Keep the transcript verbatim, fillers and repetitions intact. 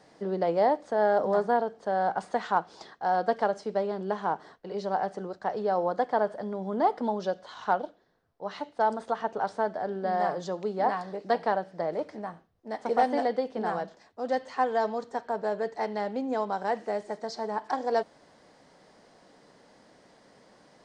الولايات. وزارة الصحة ذكرت في بيان لها بالإجراءات الوقائية وذكرت أنه هناك موجة حر، وحتى مصلحة الأرصاد الجوية نعم. ذكرت ذلك. نعم. تفاصيل لديك نوال. نعم. موجة حر مرتقبة بدءا من يوم غد ستشهدها أغلب